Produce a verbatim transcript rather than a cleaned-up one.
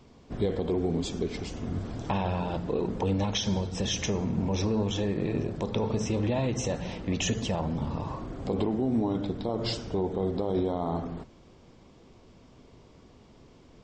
Я по-другому себе чувствую. А по-інакшому це що, можливо, вже потрохи з'являється відчуття в ногах? По-другому это так, что когда я